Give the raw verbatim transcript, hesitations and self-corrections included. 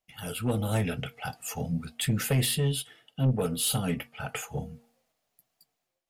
It has one island platform with two faces and one side platform.